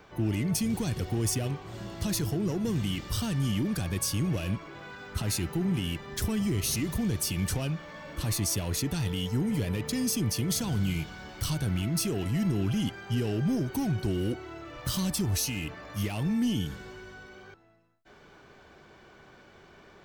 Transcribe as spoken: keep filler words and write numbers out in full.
古灵精怪的郭襄，她是《红楼梦》里叛逆勇敢的晴雯，她是宫里穿越时空的晴川，她是《小时代》里永远的真性情少女，她的名就与努力有目共睹，她就是杨幂。